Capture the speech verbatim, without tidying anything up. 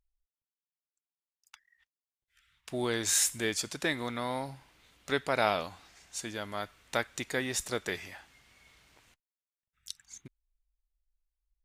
Pues de hecho te tengo uno preparado. Se llama táctica y estrategia.